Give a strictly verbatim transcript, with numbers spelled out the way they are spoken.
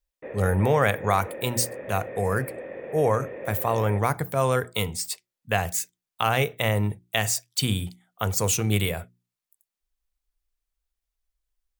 Learn more at rock inst dot org or by following Rockefeller Inst, that's I N S T, on social media.